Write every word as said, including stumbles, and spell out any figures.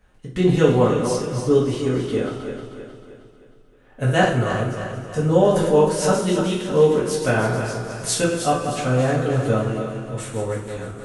He'd been here once and will be here again. And that night, the North Fork suddenly leaped over its banks and swept up the triangular valley of Florican.